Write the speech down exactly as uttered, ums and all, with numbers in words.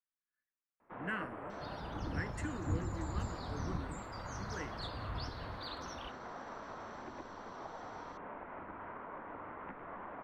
Now, I too will be one of the women who wait.